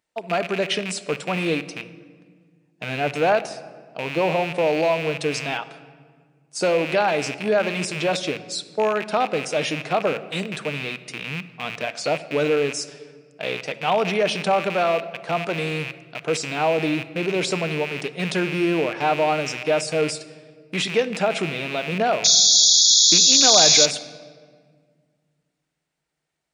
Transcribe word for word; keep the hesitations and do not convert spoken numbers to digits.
my predictions for twenty eighteen. And then after that, I will go home for a long winter's nap. So guys, if you have any suggestions for topics I should cover in twenty eighteen on Tech Stuff, whether it's a technology I should talk about, a company, a personality, maybe there's someone you want me to interview or have on as a guest host, you should get in touch with me and let me know. The email address